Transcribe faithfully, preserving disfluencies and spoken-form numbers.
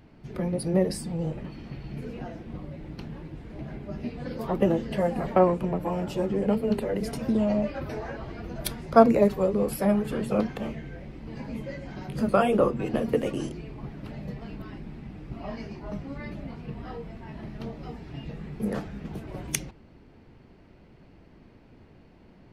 Bring this medicine in. I'm gonna charge my phone, put my phone on charger, and I'm gonna turn this T V on. Probably ask for a little sandwich or something. Cause I ain't gonna get nothing to eat. Yeah.